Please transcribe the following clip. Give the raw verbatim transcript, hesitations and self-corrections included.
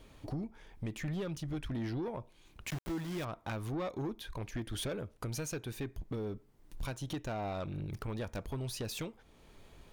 coup, mais tu lis un petit peu tous les jours. Tu peux lire à voix haute quand tu es tout seul. Comme ça, ça te fait euh, pratiquer ta, comment dire, ta prononciation.